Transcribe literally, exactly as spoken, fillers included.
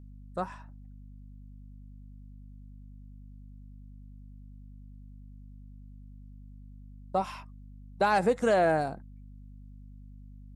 صح؟ صح. ده على فكرة